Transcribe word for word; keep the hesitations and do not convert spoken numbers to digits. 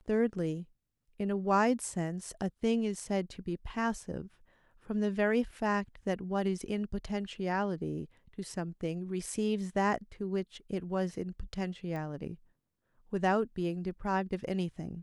Thirdly, in a wide sense, a thing is said to be passive from the very fact that what is in potentiality to something receives that to which it was in potentiality, without being deprived of anything.